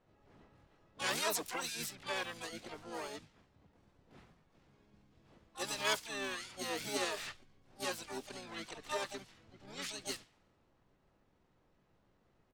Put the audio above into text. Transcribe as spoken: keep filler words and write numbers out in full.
Now he has a pretty easy pattern that you can avoid. And then after, yeah, he, uh, he has an opening where you can attack him. You can usually get